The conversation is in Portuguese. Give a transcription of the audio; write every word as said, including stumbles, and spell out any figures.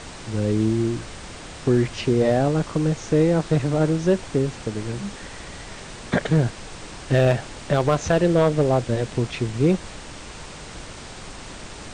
Daí curti ela, comecei a ver vários E Ps, tá ligado? É, é uma série nova lá da Apple T V.